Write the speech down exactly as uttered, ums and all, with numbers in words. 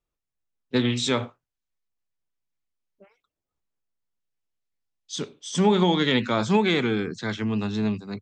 내주시죠. 스, 스무 개 고객이니까 스무 개를 제가 질문 던지면 되는.